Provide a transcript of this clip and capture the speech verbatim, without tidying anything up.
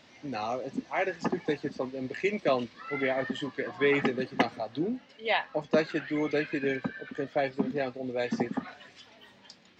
Nou, het aardige is natuurlijk dat je het van een begin kan proberen uit te zoeken, het weten en dat je het dan gaat doen. Ja. Of dat je doordat je er op een gegeven moment vijfentwintig jaar in het onderwijs zit,